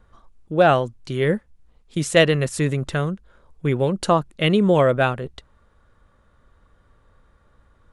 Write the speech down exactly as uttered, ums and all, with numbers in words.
"Well, dear," he said in a soothing tone, "we won't talk any more about it."